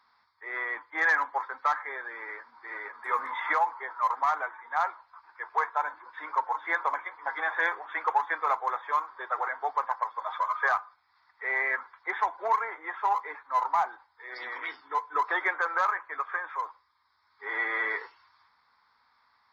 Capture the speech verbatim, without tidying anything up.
eh, tienen un porcentaje de, de, de omisión que es normal al final, que puede estar entre un cinco por ciento. Imagínense un cinco por ciento de la población de Tacuarembó, cuántas personas son. O sea, eh, eso ocurre y eso es normal. Eh, lo, lo que hay que entender es que los censos eh,